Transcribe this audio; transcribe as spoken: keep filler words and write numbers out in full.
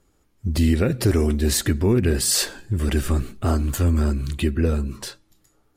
Die Weiterung des Gebäudes wurde von Anfang an geplant.